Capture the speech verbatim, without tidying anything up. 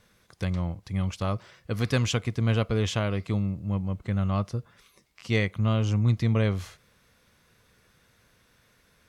que tenham, tenham gostado. Aproveitamos só aqui também já para deixar aqui um, uma, uma pequena nota, que é que nós muito em breve